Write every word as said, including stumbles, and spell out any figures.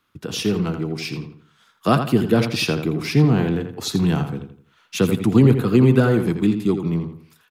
התעשר מהגירושים. רק כי הרגשתי שהגירושים האלה עושים לי עוול, שהוויתורים יקרים מדי ובלתי הוגנים,